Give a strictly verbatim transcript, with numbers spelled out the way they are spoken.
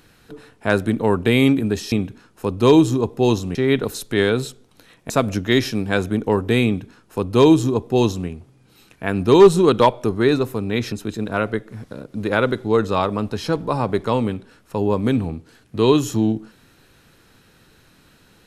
has been ordained in the shield for those who oppose me. Shade of spears and subjugation has been ordained for those who oppose me. And those who adopt the ways of a nation, which in Arabic, uh, the Arabic words are man tashabbaha biqawmin fahuwa minhum. Those who